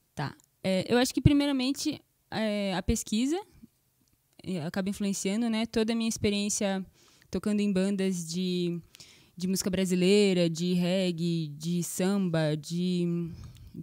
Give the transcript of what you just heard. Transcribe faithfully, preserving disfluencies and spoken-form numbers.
Tá. É, eu acho que, primeiramente, é, a pesquisa acaba influenciando, né? Toda a minha experiência tocando em bandas de, de música brasileira, de reggae, de samba, de,